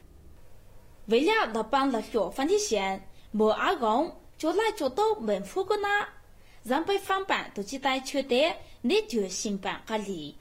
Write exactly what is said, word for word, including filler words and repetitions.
为了到帮了学饭的钱，莫阿公就来做到门户个呢，让被放班都只带缺的，你就新班个里，